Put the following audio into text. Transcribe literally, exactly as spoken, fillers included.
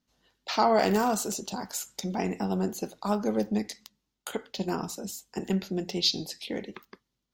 Power analysis attacks combine elements of algorithmic cryptanalysis and implementation security.